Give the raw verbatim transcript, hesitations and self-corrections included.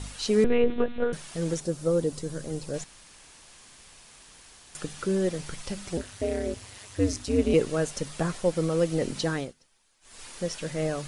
She remained with her and was devoted to her interests. The good and protecting fairy, whose duty it was to baffle the malignant giant. Mister Hale